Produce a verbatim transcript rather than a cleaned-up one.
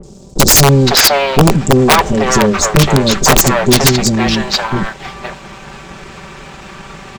So what the has uh, spoken artistic visions and